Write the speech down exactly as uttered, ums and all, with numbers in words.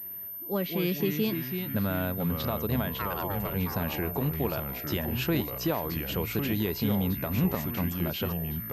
我是谢欣。那么我们知道，昨天晚上国家财政预算是公布了减税、教育、首次置业、新移民等等政策呢，是